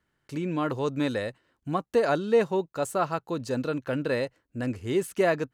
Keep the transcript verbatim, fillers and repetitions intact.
Clean ಮಾಡ್ ಹೋದ್ಮೇಲೆ ಮತ್ತೆ ಅಲ್ಲೇ ಹೋಗ್ ಕಸ ಹಾಕೋ ಜನ್ರನ್ ಕಂಡ್ರೆ ನಂಗ್ ಹೇಸ್ಗೆ ಆಗತ್ತೆ.